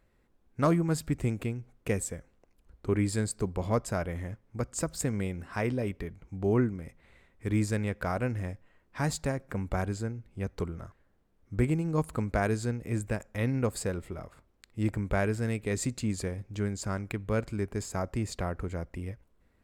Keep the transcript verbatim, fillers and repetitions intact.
Now you must be thinking कैसे? तो reasons तो बहुत सारे हैं, बट सबसे मेन हाईलाइटेड बोल्ड में रीज़न या कारण है हैशटैग कंपैरिजन या तुलना। Beginning of comparison is the end of self love. ये कंपैरिजन एक ऐसी चीज़ है जो इंसान के बर्थ लेते साथ ही स्टार्ट हो जाती है।